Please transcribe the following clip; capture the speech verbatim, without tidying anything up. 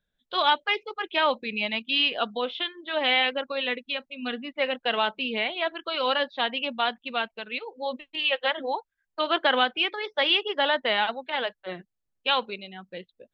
तो आपका इसके ऊपर क्या ओपिनियन है कि अबॉर्शन जो है, अगर कोई लड़की अपनी मर्जी से अगर करवाती है, या फिर कोई औरत, शादी के बाद की बात कर रही हूँ, वो भी अगर हो तो अगर करवाती है, तो ये सही है कि गलत है? आपको क्या लगता है, क्या ओपिनियन है आपका इस पे?